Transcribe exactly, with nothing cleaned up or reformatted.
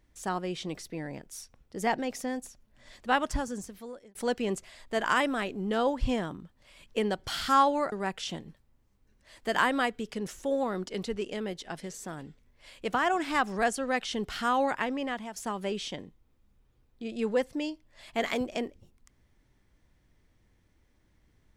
salvation experience. Does that make sense? The Bible tells us in Philippians that I might know him in the power of resurrection, that I might be conformed into the image of his Son. If I don't have resurrection power, I may not have salvation. You, you with me? And, and, and